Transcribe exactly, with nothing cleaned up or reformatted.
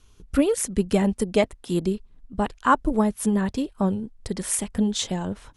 Prince began to get giddy, but up went Snotty on to the second shelf.